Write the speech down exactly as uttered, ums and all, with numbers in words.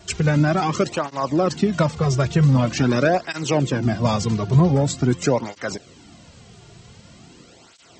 Bilənləri axır ki anladılar ki, Qafqazdakı münaqişələrə əncam çəkmək lazımdır. Bunu Wall Street Journal qəzeti